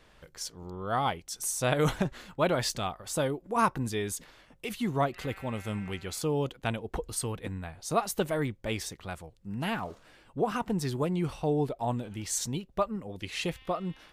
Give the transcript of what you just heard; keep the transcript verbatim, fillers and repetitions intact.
Right, so where do I start? So what happens is, if you right click one of them with your sword, then it will put the sword in there. So that's the very basic level. Now, what happens is when you hold on the sneak button or the shift button,